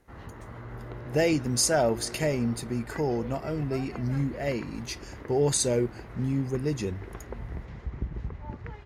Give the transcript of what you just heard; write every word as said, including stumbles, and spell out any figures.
They themselves came to be called not only New Age, but also New Religion.